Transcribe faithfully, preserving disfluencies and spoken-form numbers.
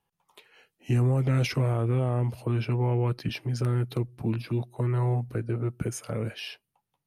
یه مادر شوهر دارم خودشو با آب آتیش میزنه تا پول جور کنه و بده به پسرش.